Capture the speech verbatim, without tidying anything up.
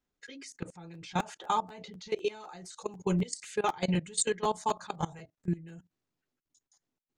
Kriegsgefangenschaft arbeitete er als Komponist für eine Düsseldorfer Kabarettbühne.